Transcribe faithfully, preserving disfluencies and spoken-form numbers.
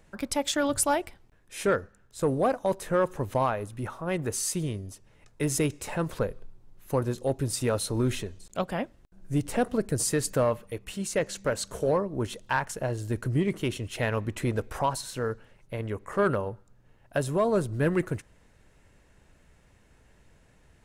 architecture looks like? Sure. So what Altera provides behind the scenes is a template for this OpenCL solutions. Okay. The template consists of a P C I Express core, which acts as the communication channel between the processor and your kernel, as well as memory control.